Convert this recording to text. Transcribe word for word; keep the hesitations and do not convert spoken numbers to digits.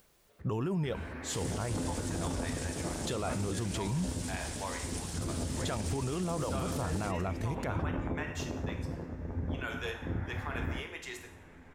Đồ lưu niệm, sổ tay. Trở lại nội dung chính. Chẳng phụ nữ lao động vất vả nào làm thế cả.